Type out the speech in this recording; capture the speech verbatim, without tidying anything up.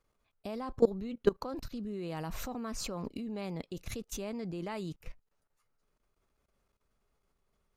Elle a pour but de contribuer à la formation humaine et chrétienne des laïcs.